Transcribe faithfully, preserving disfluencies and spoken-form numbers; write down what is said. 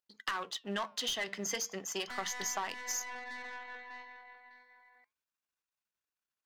out not to show consistency across the sites.